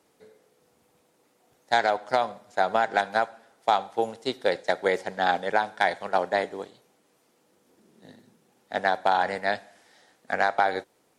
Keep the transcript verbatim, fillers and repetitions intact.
ถ้าเราคล่องสามารถระงับความฟุ้งที่เกิดจากเวทนาในร่างกายของเราได้ด้วยอานาปานเนี่ยนะอานาปาน